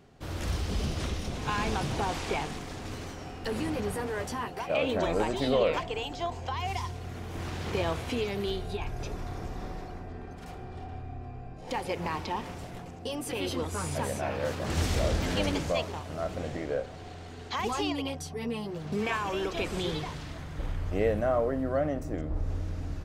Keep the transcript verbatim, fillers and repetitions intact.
I'm above death. A unit is under attack. Anyway, but here. Rocket Angel fired up. They'll fear me yet. Does it matter? Insufficient funds. Give me the signal. I'm not gonna do that. One minute remaining. Now look at me. Yeah, now where you running to?